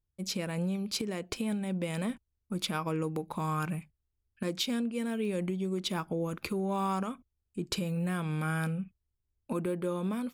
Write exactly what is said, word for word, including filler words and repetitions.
cito anyim ci latine bene ocako lubo kore. Lacen gin aryo ducu gucako wot ki woro iteng nam man. Ododo man